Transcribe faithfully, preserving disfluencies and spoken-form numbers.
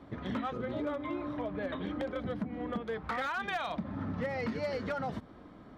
Has venido a mí, joder, mientras me fumo uno de... ¡Cambio! Yeah, yeah, yo no...